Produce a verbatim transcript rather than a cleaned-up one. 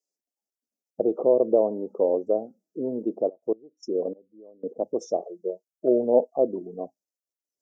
Ricorda ogni cosa, indica la posizione di ogni caposaldo, uno ad uno.